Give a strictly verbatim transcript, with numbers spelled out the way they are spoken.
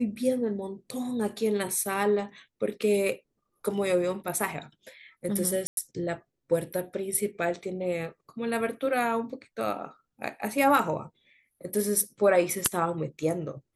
bien un montón aquí en la sala, porque como yo vivo en Pasaje, ¿va? Ujú. Entonces la puerta principal tiene como la abertura un poquito a- hacia abajo, ¿va? Entonces por ahí se estaban metiendo.